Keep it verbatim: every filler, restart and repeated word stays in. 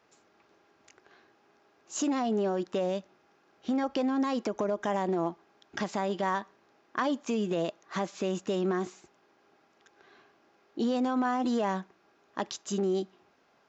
市内において火の気のないところからの火災が相次いで発生しています。家の周りや空き地に